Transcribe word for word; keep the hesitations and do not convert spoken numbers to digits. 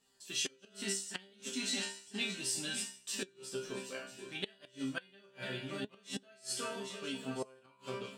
So show notice and introducing new listeners to the programme. We now, as you may know, have a new merchandise store where you can buy an archive of